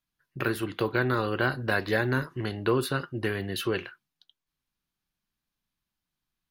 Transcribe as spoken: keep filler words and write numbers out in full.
Resultó ganadora Dayana Mendoza de Venezuela.